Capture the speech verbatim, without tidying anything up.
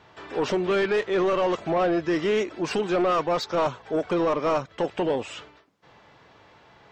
Ошондой эле эл аралык маанидеги ушул жана башка окуяларга токтолобуз.